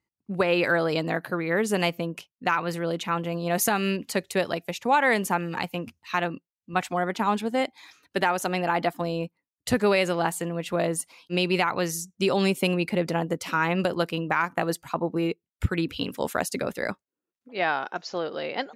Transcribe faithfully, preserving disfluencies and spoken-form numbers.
way early in their careers. And I think that was really challenging. You know, some took to it like fish to water, and some I think had a much more of a challenge with it. But that was something that I definitely took away as a lesson, which was maybe that was the only thing we could have done at the time. But looking back, that was probably pretty painful for us to go through. Yeah, absolutely. And